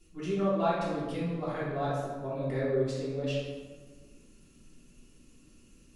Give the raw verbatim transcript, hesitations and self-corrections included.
Would you not like to rekindle a home life long ago extinguished?